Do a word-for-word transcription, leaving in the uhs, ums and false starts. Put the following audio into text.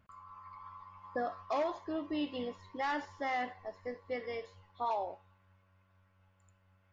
The old school buildings now serve as the village hall.